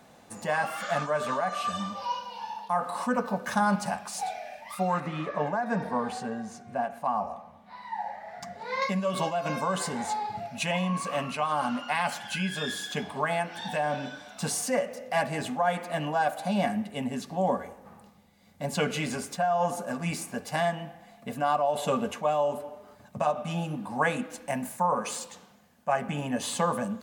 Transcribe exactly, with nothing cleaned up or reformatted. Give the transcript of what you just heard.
death and resurrection are critical context for the eleven verses that follow. In those eleven verses, James and John ask Jesus to grant them to sit at his right and left hand in his glory. And so Jesus tells at least the ten, if not also the twelve, about being great and first by being a servant